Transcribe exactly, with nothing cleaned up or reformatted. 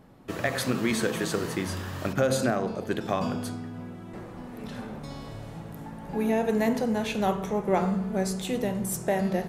Excellent research facilities and personnel of the department. We have an international program where students spend their